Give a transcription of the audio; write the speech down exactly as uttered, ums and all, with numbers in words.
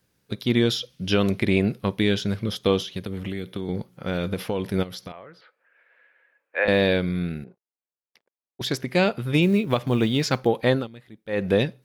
Ο κύριος John Green, ο οποίος είναι γνωστός για το βιβλίο του uh, The Fault in Our Stars, ε, ουσιαστικά δίνει βαθμολογίες από ένα μέχρι πέντε